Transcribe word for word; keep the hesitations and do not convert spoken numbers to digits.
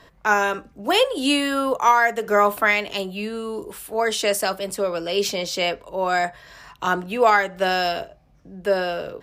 Um, when you are the girlfriend and you force yourself into a relationship, or um, you are the the